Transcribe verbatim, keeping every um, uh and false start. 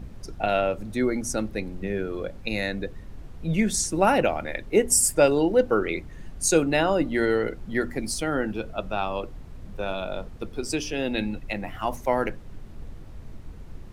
of doing something new and you slide on it. It's slippery. So now you're you're concerned about the the position and and how far to